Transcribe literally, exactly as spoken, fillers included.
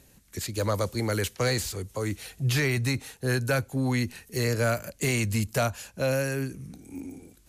che si chiamava prima l'Espresso e poi Gedi, eh, da cui era edita. Eh,